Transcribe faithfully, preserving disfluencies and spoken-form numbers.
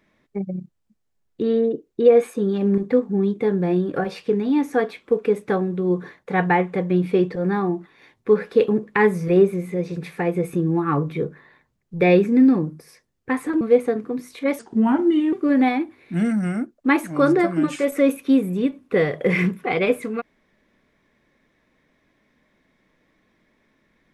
E, e assim, é muito ruim também. Eu acho que nem é só, tipo, questão do trabalho tá bem feito ou não. Porque um, às vezes a gente faz assim um áudio, dez minutos. Passa conversando como se estivesse com um amigo, né? Uhum, Mas quando é com uma exatamente. pessoa esquisita, parece uma.